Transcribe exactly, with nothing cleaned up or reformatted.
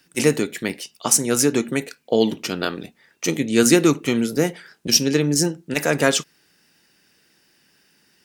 dile dökmek, aslında yazıya dökmek oldukça önemli. Çünkü yazıya döktüğümüzde düşüncelerimizin ne kadar gerçek